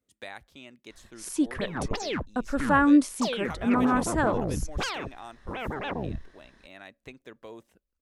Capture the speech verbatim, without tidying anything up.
backhand gets through the secret. A profound secret among ourselves. And I think they're both